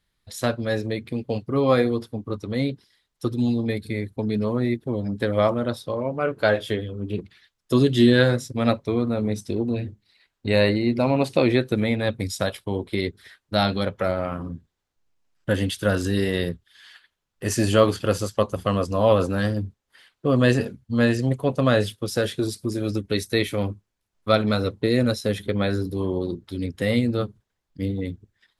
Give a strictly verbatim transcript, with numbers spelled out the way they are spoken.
sabe? Mas meio que um comprou, aí o outro comprou também. Todo mundo meio que combinou e, pô, no intervalo era só Mario Kart. o dia- Todo dia, semana toda, mês todo, né? E aí dá uma nostalgia também, né? Pensar, tipo, o que dá agora pra, pra gente trazer esses jogos para essas plataformas novas, né? Pô, mas, mas me conta mais, tipo, você acha que os exclusivos do PlayStation valem mais a pena? Você acha que é mais do, do Nintendo? Me...